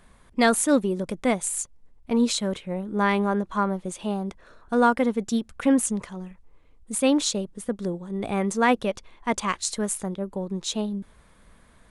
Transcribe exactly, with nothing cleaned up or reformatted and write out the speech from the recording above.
Now, Sylvie, look at this." And he showed her, lying on the palm of his hand, a locket of a deep crimson color, the same shape as the blue one, and, like it, attached to a slender golden chain.